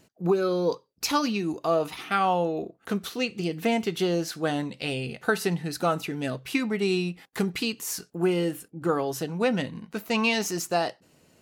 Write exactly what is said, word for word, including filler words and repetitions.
will tell you of how complete the advantage is when a person who's gone through male puberty competes with girls and women. The thing is, is that